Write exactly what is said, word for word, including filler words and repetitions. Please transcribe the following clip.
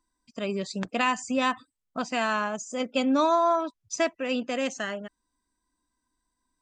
nuestra idiosincrasia. O sea, el que no se pre- interesa en